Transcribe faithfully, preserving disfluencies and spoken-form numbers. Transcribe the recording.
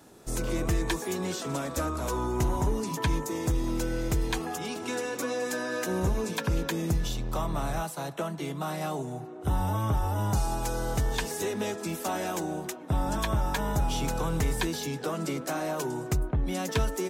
Ikebe go finish my data, oh Ikebe, Ikebe, oh Ikebe. She come my house, I done the Maya, oh. Ah, she say make we fire, oh. Ah, she come they say she done the tire, oh. Me I just dey